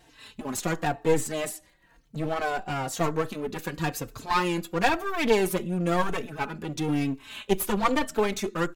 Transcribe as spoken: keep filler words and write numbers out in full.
you want to start that business, you want to uh, start working with different types of clients, whatever it is that you know that you haven't been doing, it's the one that's going to irk